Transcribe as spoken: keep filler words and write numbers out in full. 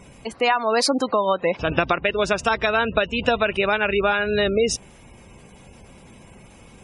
Te amo, beso en tu cogote. Santa Perpètua s'està quedant petita perquè van arribant més